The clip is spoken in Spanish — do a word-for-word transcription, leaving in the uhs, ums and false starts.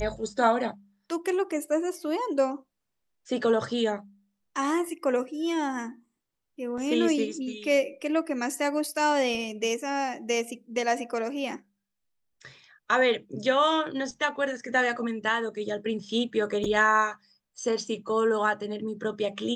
Eh, justo ahora, ¿Tú qué es lo que estás estudiando? psicología. Ah, psicología. Qué Sí, bueno. ¿Y, sí, y sí. qué, qué es lo que más te ha gustado de, de esa, de, psi- de la psicología? A ver, yo no sé si te acuerdas que te había comentado que yo al principio quería ser psicóloga, tener mi propia clínica.